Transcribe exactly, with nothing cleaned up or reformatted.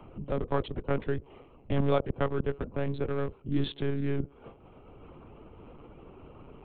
other parts of the country, and we like to cover different things that are of use to you.